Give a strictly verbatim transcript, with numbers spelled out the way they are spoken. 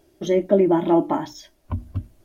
Roser que li barra el pas.